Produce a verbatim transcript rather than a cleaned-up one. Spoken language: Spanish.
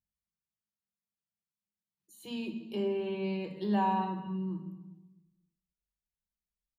Sí, eh, la, mm